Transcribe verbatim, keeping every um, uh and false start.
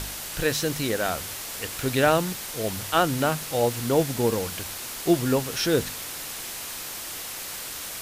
presenterar ett program om Anna av Novgorod, Olof Sköt.